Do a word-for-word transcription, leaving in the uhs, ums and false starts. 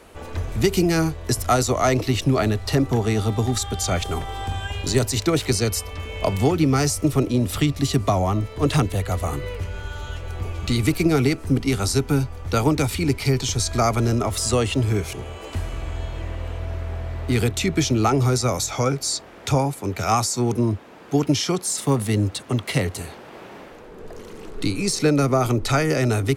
Wikinger ist also eigentlich nur eine temporäre Berufsbezeichnung. Sie hat sich durchgesetzt, obwohl die meisten von ihnen friedliche Bauern und Handwerker waren. Die Wikinger lebten mit ihrer Sippe, darunter viele keltische Sklavinnen, auf solchen Höfen. Ihre typischen Langhäuser aus Holz, Torf und Grassoden boten Schutz vor Wind und Kälte. Die Isländer waren Teil einer